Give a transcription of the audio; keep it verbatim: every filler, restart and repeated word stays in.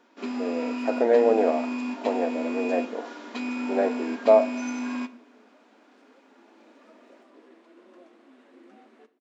えー、ひゃくねんごにはここには誰もいないといないというか、